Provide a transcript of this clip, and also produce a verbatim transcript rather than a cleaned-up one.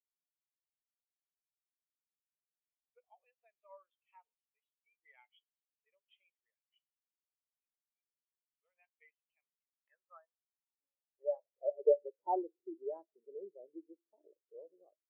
But all enzymes are is catalysts. They speed reactions. They don't change reactions. Learn that in basic chemistry. Enzymes, yeah, uh, the, the catalysts speed reactions, and enzymes are just catalysts. They're all they are.